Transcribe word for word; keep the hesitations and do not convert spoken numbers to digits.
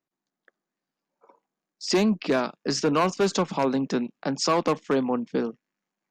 Saint Gia is northwest of Harlington and south of Raymondville.